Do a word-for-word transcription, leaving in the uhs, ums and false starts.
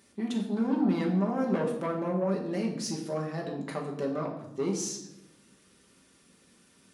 You'd have known me a mile off by my white legs if I hadn't covered them up with this.